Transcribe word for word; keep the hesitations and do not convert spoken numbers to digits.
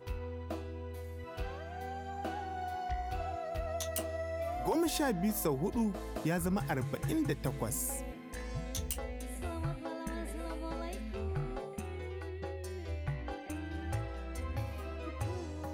Goma sha biyu sau hudu ya zama arba'in da takwas.